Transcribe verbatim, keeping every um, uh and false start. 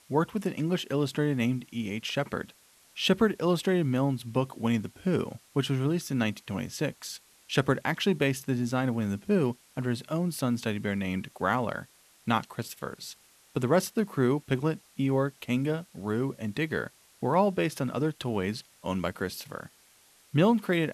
worked with an English illustrator named E H Shepard. Shepard illustrated Milne's book Winnie the Pooh, which was released in nineteen twenty-six. Shepard actually based the design of Winnie the Pooh under his own son's teddy bear named Growler, not Christopher's. But the rest of the crew, Piglet, Eeyore, Kanga, Roo, and Digger, were all based on other toys owned by Christopher. Milne created